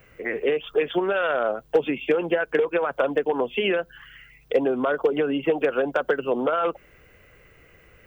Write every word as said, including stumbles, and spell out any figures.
Es, es una posición ya creo que bastante conocida. En el marco ellos dicen que renta personal